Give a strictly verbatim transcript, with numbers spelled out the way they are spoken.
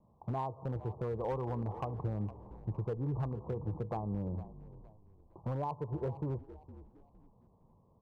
When Alex finished the story, the older woman hugged him, and she said, "You can come to church and sit by me." And when he asked if, he, if she was